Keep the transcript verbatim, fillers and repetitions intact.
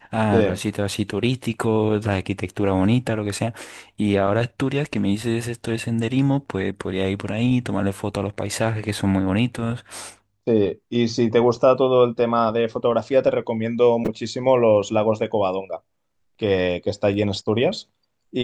a los Sí. sitios así turísticos, la arquitectura bonita, lo que sea. Y ahora Asturias, que me dices esto de senderismo, pues podría ir por ahí, tomarle foto a los paisajes que son muy bonitos. Sí, y si te gusta todo el tema de fotografía, te recomiendo muchísimo los lagos de Covadonga, que, que está allí en Asturias.